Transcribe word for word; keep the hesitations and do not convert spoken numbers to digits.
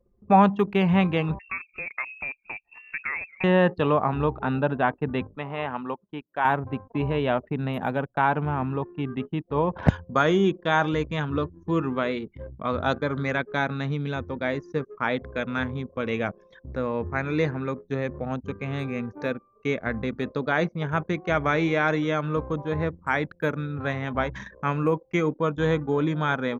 पहुंच चुके हैं गैंग से, चलो हम लोग अंदर जाके देखते हैं हम लोग की कार दिखती है या फिर नहीं। अगर कार में हम लोग की दिखी तो भाई कार लेके हम लोग फुर भाई, और अगर मेरा कार नहीं मिला तो गाइस से फाइट करना ही पड़ेगा। तो फाइनली हम लोग जो है पहुंच चुके हैं गैंगस्टर के अड्डे पे। तो गाइस यहाँ पे क्या भाई यार, ये हम लोग को जो है फाइट कर रहे हैं भाई, हम लोग के ऊपर जो है गोली मार रहे हैं।